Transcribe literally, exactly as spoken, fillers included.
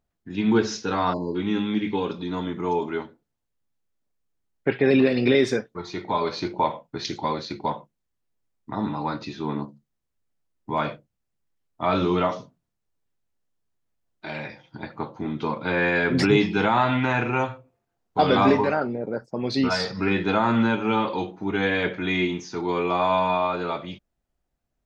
Lingue strane, quindi non mi ricordo i nomi proprio. Perché te li dai in inglese? Questi qua, questi qua, questi qua, questi qua. Mamma quanti sono. Vai. Allora, eh, ecco appunto. Eh, Blade Runner. Con Vabbè, la, Blade Runner è famosissimo. Blade Runner oppure Planes con la della piccola.